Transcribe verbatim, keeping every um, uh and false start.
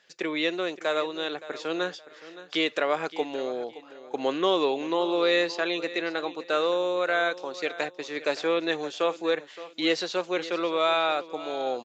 distribuyendo en cada una de las personas que trabaja como, como nodo. Un nodo es alguien que tiene una computadora con ciertas especificaciones, un software, y ese software solo va como